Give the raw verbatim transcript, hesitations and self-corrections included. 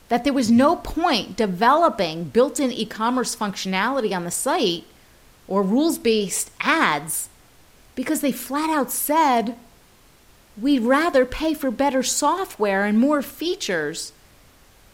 that there was no point developing built-in e-commerce functionality on the site or rules-based ads because they flat out said, we'd rather pay for better software and more features